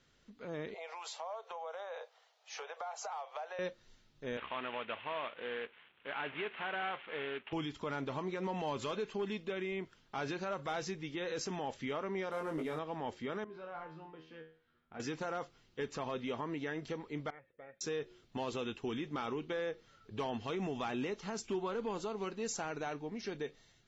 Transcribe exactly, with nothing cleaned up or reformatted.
این روزها دوباره شده بحث اول خانواده ها. از یه طرف تولید کننده ها میگن ما مازاد تولید داریم، از یه طرف بعضی دیگه اسم مافیا رو میارن و میگن آقا مافیا نمیذاره ارزون بشه، از یه طرف اتحادیه ها میگن که این بحث بحث مازاد تولید مربوط به دامهای مولد هست. دوباره بازار وارد سردرگمی شده.